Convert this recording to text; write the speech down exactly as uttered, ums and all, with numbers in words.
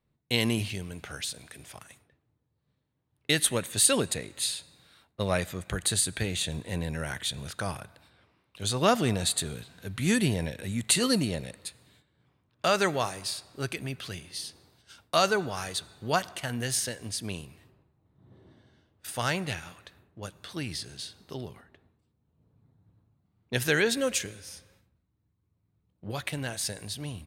any human person can find. It's what facilitates a life of participation and interaction with God. There's a loveliness to it, a beauty in it, a utility in it. Otherwise, look at me, please. Otherwise, what can this sentence mean? Find out what pleases the Lord. If there is no truth, what can that sentence mean?